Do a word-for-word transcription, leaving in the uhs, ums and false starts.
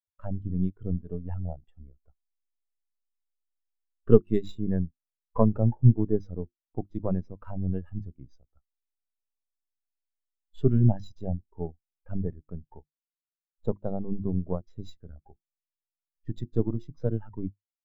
간 기능이 그런대로 양호한 편이었다. 그렇게 시인은 건강 홍보대사로 복지관에서 강연을 한 적이 있었다. 술을 마시지 않고 담배를 끊고 적당한 운동과 채식을 하고 규칙적으로 식사를 하고